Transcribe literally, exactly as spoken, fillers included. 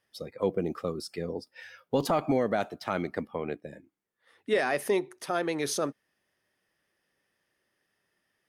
It's like open and closed skills. We'll talk more about the timing component then. Yeah, I think timing is something